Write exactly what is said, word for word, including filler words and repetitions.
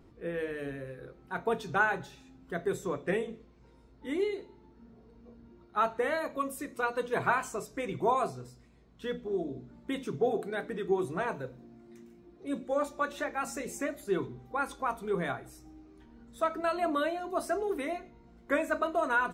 é, a quantidade que a pessoa tem, e até quando se trata de raças perigosas, tipo Pitbull, que não é perigoso nada, o imposto pode chegar a seiscentos euros, quase quatro mil reais. Só que na Alemanha você não vê cães abandonados.